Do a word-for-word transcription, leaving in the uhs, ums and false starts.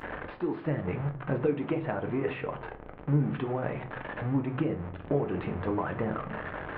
still standing, as though to get out of earshot, moved away, and Wood again ordered him to lie down.